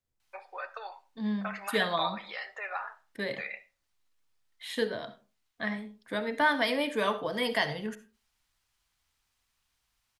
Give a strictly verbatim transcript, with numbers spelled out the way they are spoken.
活动，嗯，然后什么卷王保研，对吧？对，对，是的，哎，主要没办法，因为主要国内感觉就是